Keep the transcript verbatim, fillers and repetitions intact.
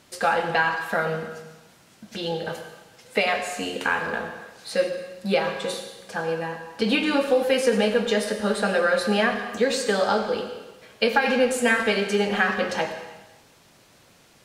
gotten back from being a fancy, I don't know. So yeah, just tell you that. Did you do a full face of makeup just to post on the Roast Me app? You're still ugly. If I didn't snap it, it didn't happen type